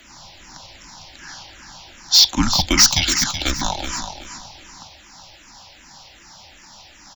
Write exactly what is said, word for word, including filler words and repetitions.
Сколько паскудных каналов?